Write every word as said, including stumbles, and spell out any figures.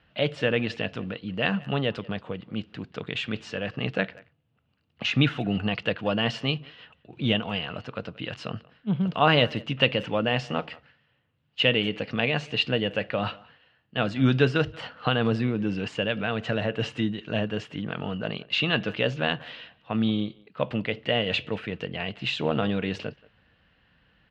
Egyszer regisztráltok be ide, mondjátok meg, hogy mit tudtok és mit szeretnétek, és mi fogunk nektek vadászni ilyen ajánlatokat a piacon. Uh-huh. Tehát ahelyett, hogy titeket vadásznak, cseréljétek meg ezt, és legyetek a, ne az üldözött, hanem az üldöző szerepben, hogyha lehet ezt így, lehet ezt így megmondani. És innentől kezdve, ha mi kapunk egy teljes profilt egy í té-sról, nagyon részletes